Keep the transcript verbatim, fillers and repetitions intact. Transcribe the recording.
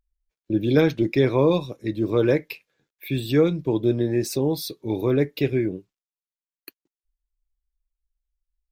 Les villages de Querord et du Relecq fusionnent pour donner naissance au Relecq-Queruon.